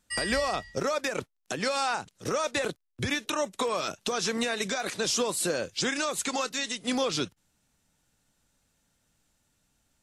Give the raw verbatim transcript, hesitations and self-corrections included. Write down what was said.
Алло, Роберт! Алло, Роберт! Бери трубку! Тоже мне олигарх нашелся. Жириновскому ответить не может.